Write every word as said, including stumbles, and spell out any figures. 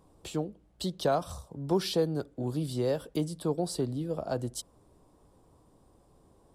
Pion, Picard, Beauchesne ou Rivière éditeront ses livres à des titres.